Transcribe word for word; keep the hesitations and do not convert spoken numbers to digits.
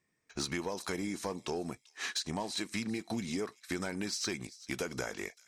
Сбивал в Корее фантомы, снимался в фильме «Курьер» в финальной сцене и так далее.